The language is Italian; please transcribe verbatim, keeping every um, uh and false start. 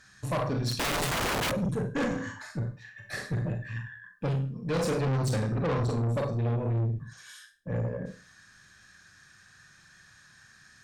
Ho fatto il rischio. Grazie a Dio non sempre, però insomma ho fatto dei lavori eh,